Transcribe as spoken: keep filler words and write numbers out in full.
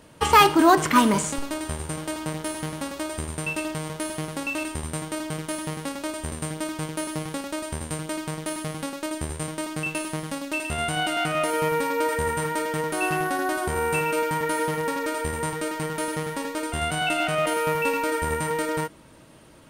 サイクルを使います。